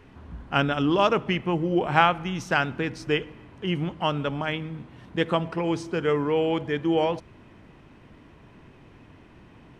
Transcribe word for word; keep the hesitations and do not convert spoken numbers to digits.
And a lot of people who have these sandpits, they even undermine, they come close to the road, they do all